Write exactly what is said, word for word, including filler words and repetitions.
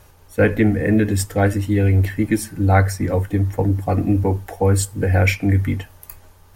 Seit dem Ende des Dreißigjährigen Krieges lag sie auf dem von Brandenburg-Preußen beherrschten Gebiet.